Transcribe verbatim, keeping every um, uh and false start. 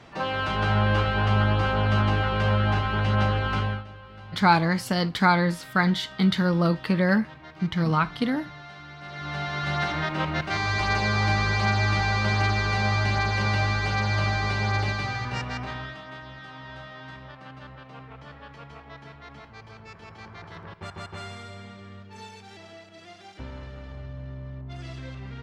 Trotter, said Trotter's French interlocutor. Interlocutor?